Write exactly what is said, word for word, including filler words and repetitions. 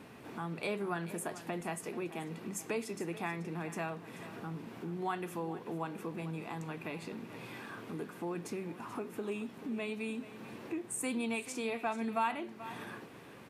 um, everyone for such a fantastic weekend, especially to the Carrington Hotel. Um, wonderful, wonderful venue and location. I look forward to hopefully maybe seeing you next year if I'm invited.